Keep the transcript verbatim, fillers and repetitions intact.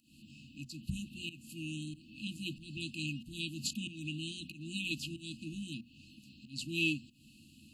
It's a pamphlet for every public and private school in America right throughout the world. As well,